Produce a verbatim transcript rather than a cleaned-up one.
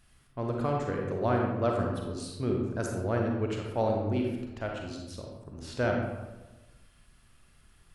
On the contrary, the line of Leverance was smooth, as the line at which a falling leaf detaches itself from the stem.